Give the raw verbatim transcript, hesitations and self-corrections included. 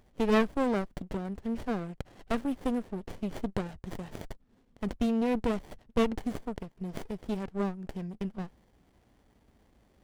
He therefore loved to daunt and charge everything of which he should die possessed, and being near death begged his forgiveness if he had wronged him in aught.